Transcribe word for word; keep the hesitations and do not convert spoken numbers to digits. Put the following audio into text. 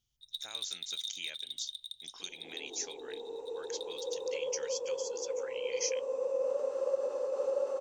Thousands of Kievans, including many children, were exposed to dangerous doses of radiation.